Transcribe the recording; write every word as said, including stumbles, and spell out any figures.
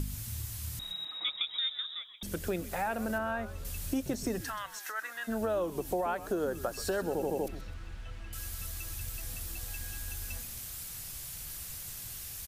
Between Adam and I, he could see the Tom strutting in the road before I could by several.